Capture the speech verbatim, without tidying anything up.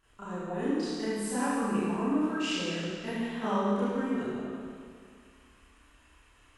I went and sat on the arm of her chair and held the ring up.